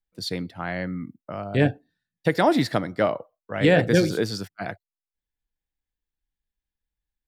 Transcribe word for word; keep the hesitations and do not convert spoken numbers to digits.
at the same time, uh, yeah, technologies come and go, right? Yeah, like this no, is this is a fact.